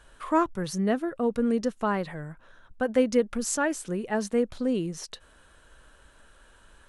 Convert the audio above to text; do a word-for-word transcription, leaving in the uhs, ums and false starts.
Croppers never openly defied her, but they did precisely as they pleased.